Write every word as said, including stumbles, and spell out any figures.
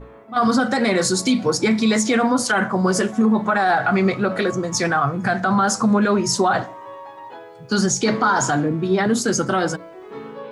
vamos a tener esos tipos. Y aquí les quiero mostrar cómo es el flujo para, a mí me, lo que les mencionaba, me encanta más como lo visual. Entonces, ¿qué pasa? Lo envían ustedes a través de